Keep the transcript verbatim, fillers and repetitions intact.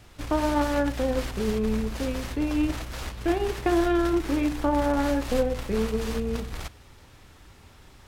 Father, sweet, sweet, sweet, strength comes, sweet Father, sweet.